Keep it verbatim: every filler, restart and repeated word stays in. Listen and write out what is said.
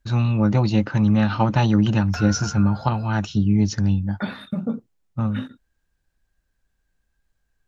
中我六节课里面好歹有一两节是什么画画、体育之类的。嗯。